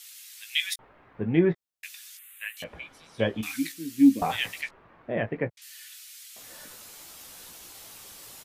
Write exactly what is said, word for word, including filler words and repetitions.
The news that you used to do by. Hey, I think I.